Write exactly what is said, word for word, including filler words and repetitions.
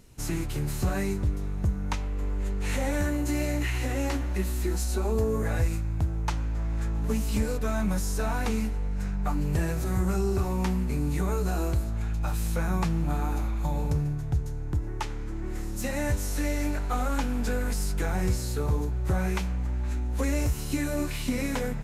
Taking flight, hand in hand, it feels so right. With you by my side, I'm never alone. In your love, I found my home. Dancing under skies so bright, with you here